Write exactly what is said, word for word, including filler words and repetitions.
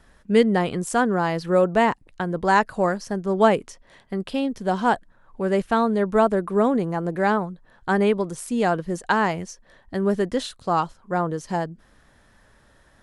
Midnight and Sunrise rode back on the black horse and the white, and came to the hut, where they found their brother groaning on the ground, unable to see out of his eyes, and with a dishcloth round his head.